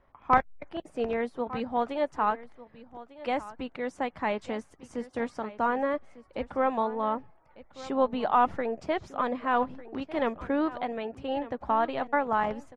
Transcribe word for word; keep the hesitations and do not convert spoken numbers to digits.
Hardworking Seniors will be holding a talk. Guest speaker psychiatrist Sister Sultana Ikramullah. She will be offering tips on how we can improve and maintain the quality of our lives